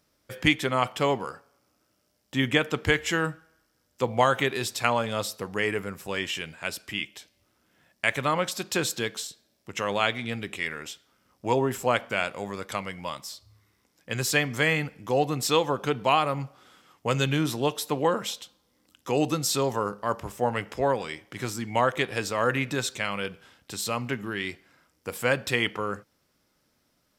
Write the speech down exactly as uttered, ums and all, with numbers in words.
peaked in October. Do you get the picture? The market is telling us the rate of inflation has peaked. Economic statistics, which are lagging indicators, will reflect that over the coming months. In the same vein, gold and silver could bottom when the news looks the worst. Gold and silver are performing poorly because the market has already discounted, to some degree, the Fed taper